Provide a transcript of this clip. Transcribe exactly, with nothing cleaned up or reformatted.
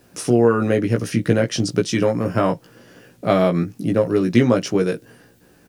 for and maybe have a few connections, but you don't know how, um, you don't really do much with it.